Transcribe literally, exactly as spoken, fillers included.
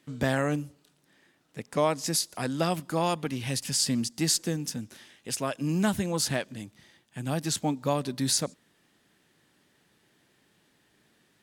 barren, that God just, I love God, but he has just seems distant, and it's like nothing was happening. And I just want God to do something.